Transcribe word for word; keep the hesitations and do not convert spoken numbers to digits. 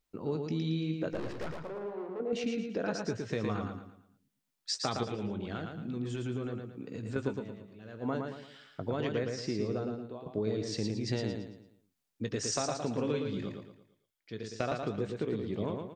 ότι τα τελευταία χρόνια έχει τεράστιο θέμα στα αποδομονία. Νομίζω ότι δεν το δω. Ακόμα και πέρσι, όταν το ΑΠΟΕΛ συνήθισε με τεσσάρα στον πρώτο γύρο και τεσσάρα στον δεύτερο γύρο,